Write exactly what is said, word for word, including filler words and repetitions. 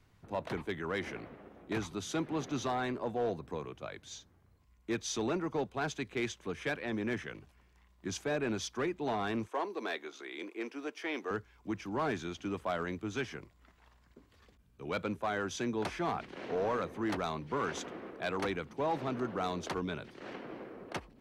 Pop configuration is the simplest design of all the prototypes. Its cylindrical plastic-cased flechette ammunition is fed in a straight line from the magazine into the chamber, which rises to the firing position. The weapon fires single shot, or a three-round burst, at a rate of twelve hundred rounds per minute.